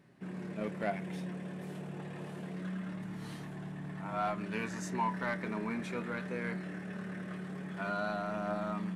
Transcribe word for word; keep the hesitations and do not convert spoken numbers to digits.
No cracks. Um, there's a small crack in the windshield right there. Um,